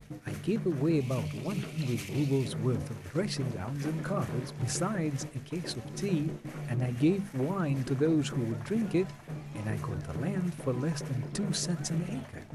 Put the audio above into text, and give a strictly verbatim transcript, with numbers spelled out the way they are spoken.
I gave away about one hundred rubles worth of dressing gowns and carpets, besides a case of tea, and I gave wine to those who would drink it, and I got the land for less than two cents an acre.